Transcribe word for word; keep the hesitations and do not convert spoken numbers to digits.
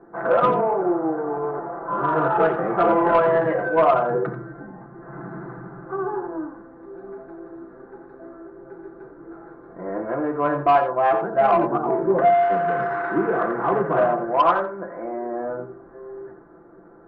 Oh, I'm going to play the color in it was. And I'm going to go ahead and buy the last thousand. We are out of one and